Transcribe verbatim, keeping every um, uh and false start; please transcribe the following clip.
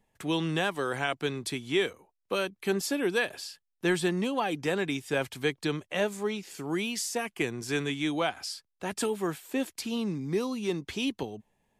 It will never happen to you. But consider this. There's a new identity theft victim every three seconds in the U S That's over fifteen million people.